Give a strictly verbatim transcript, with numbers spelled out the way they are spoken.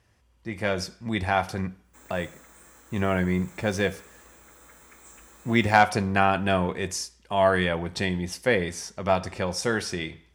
because we'd have to, like, you know what I mean? Because if we'd have to not know it's Arya with Jaime's face about to kill Cersei,